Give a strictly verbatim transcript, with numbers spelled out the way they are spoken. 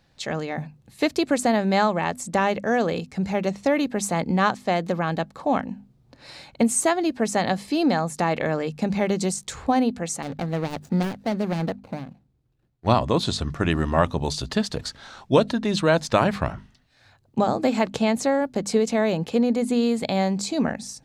earlier, fifty percent of male rats died early compared to thirty percent not fed the Roundup corn. And seventy percent of females died early compared to just twenty percent of the rats not fed the Roundup corn. Wow, those are some pretty remarkable statistics. What did these rats die from? Well, they had cancer, pituitary and kidney disease, and tumors.